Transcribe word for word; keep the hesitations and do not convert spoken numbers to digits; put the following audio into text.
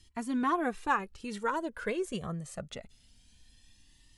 As a matter of fact, he's rather crazy on the subject.